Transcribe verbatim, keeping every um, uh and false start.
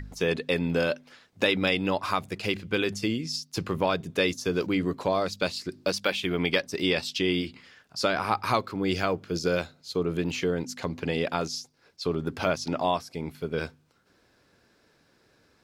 in that they may not have the capabilities to provide the data that we require, especially especially when we get to E S G. So h- how can we help as a sort of insurance company, as sort of the person asking for the...